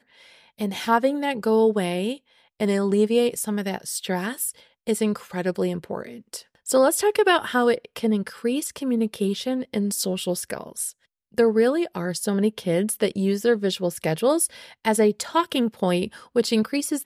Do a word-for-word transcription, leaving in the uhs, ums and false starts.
And having that go away and alleviate some of that stress is incredibly important. So let's talk about how it can increase communication and social skills. There really are so many kids that use their visual schedules as a talking point, which increases